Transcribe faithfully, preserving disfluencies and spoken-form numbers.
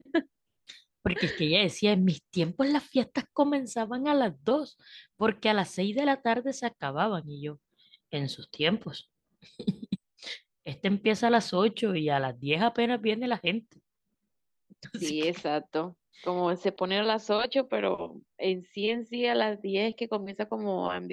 Porque es que ella decía, en mis tiempos las fiestas comenzaban a las dos, porque a las seis de la tarde se acababan. Y yo, en sus tiempos, este empieza a las ocho y a las diez apenas viene la gente. Entonces, Sí, exacto. Como se pone a las ocho, pero en sí en sí a las diez que comienza como a